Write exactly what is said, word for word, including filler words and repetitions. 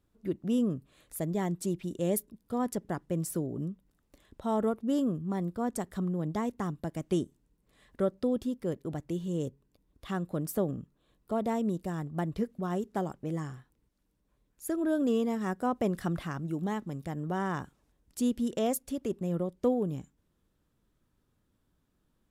หยุดวิ่งสัญญาณ จี พี เอส ก็จะปรับเป็นศูนย์พอรถวิ่งมันก็จะคำนวณได้ตามปกติรถตู้ที่เกิดอุบัติเหตุทางขนส่งก็ได้มีการบันทึกไว้ตลอดเวลาซึ่งเรื่องนี้นะคะก็เป็นคำถามอยู่มากเหมือนกันว่า จี พี เอส ที่ติดในรถตู้เนี่ย